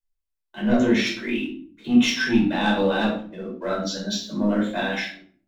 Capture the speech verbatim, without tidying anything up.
Another street, Peachtree Battle Avenue, runs in a similar fashion.